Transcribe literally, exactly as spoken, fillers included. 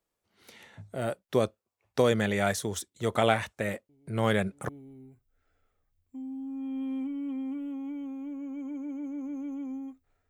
Ö, tuo toimeliaisuus, joka lähtee noiden